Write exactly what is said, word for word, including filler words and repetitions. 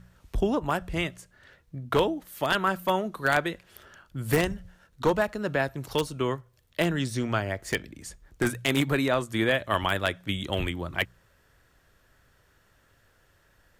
pull up my pants. Go find my phone, grab it, then go back in the bathroom, close the door, and resume my activities. Does anybody else do that, or am I like the only one? I